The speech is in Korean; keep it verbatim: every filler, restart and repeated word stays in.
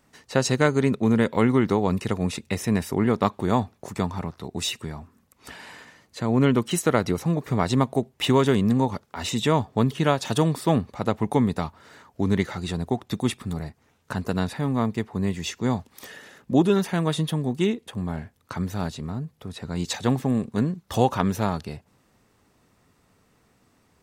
자, 제가 그린 오늘의 얼굴도 원키라 공식 에스엔에스 올려놨고요. 구경하러 또 오시고요. 자, 오늘도 키스 라디오 선곡표 마지막 곡 비워져 있는 거 아시죠? 원키라 자정송 받아볼 겁니다. 오늘이 가기 전에 꼭 듣고 싶은 노래 간단한 사연과 함께 보내주시고요. 모든 사연과 신청곡이 정말 감사하지만 또 제가 이 자정송은 더 감사하게